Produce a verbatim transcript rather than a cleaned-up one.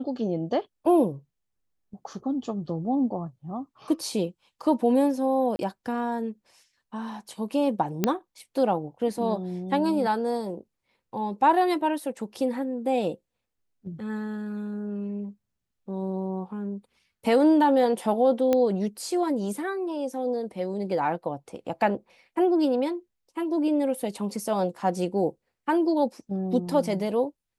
한국인인데? 어. 어, 그건 좀 너무한 거 아니야? 그치. 그거 보면서 약간 '아 저게 맞나?' 싶더라고. 그래서 당연히 음. 나는 어 빠르면 빠를수록 좋긴 한데 음. 음 어 한 배운다면 적어도 유치원 이상에서는 배우는 게 나을 것 같아. 약간 한국인이면 한국인으로서의 정체성은 가지고 한국어 부 부터 음. 제대로